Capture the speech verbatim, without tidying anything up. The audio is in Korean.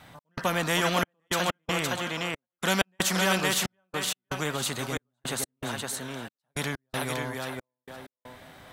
밤에 내 영혼을 찾으리니 그러면 중요한 것이 누구의 것이 되게 하셨으니 그를 위하여